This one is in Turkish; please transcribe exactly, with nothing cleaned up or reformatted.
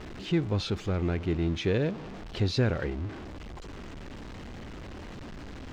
İki vasıflarına gelince kezer'in